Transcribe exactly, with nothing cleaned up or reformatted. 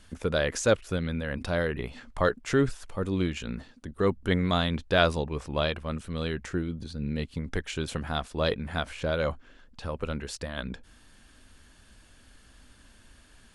that I accept them in their entirety, part truth, part illusion, the groping mind dazzled with light of unfamiliar truths and making pictures from half light and half shadow to help it understand.